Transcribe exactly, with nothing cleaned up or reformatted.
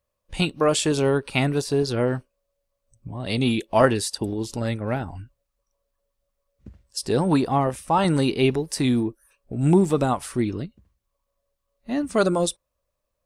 paintbrushes or canvases or, well, any artist tools laying around. Still, we are finally able to move about freely, and for the most